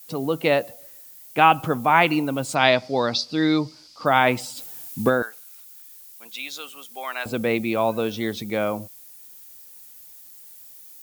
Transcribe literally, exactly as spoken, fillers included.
to look at God providing the Messiah for us through Christ's birth. When Jesus was born as a baby all those years ago,